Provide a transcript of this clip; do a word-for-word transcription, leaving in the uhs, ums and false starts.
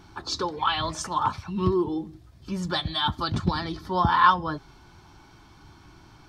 Watch the wild sloth move. He's been there for twenty-four hours.